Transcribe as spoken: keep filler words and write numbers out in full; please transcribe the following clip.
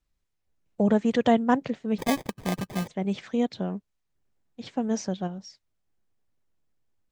Oder wie du deinen Mantel für mich entbettet hast, wenn ich frierte. Ich vermisse das.